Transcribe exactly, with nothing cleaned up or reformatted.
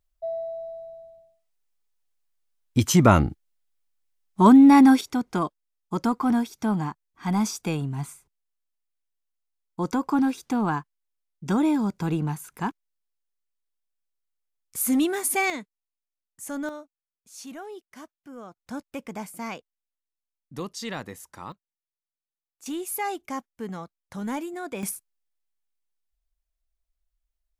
いちばん、女の人と男の人が話しています。男の人はどれを取りますか？すみません。その白いカップを取ってください。どちらですか？小さいカップの隣のです。